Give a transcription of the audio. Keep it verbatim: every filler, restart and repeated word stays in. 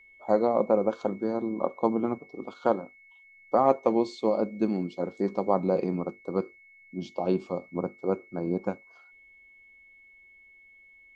حاجة أقدر أدخل بيها الأرقام اللي أنا كنت بدخلها. فقعدت أبص وأقدم ومش عارف إيه، طبعا لا، إيه مرتبات مش ضعيفة، مرتبات ميتة.